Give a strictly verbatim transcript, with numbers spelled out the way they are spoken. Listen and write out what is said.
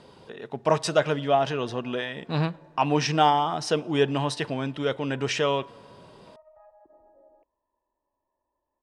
jako proč se takhle vývojáři rozhodli mm-hmm. a možná jsem u jednoho z těch momentů jako nedošel